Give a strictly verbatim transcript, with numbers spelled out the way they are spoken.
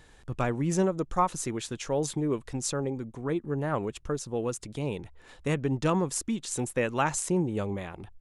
But by reason of the prophecy which the Trolls knew of concerning the great renown which Percival was to gain, they had been dumb of speech since they had last seen the young man.